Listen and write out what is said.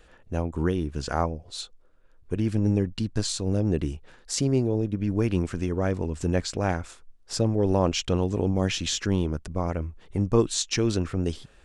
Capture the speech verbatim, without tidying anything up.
now grave as owls. But even in their deepest solemnity, seeming only to be waiting for the arrival of the next laugh, some were launched on a little marshy stream at the bottom, in boats chosen from the heat.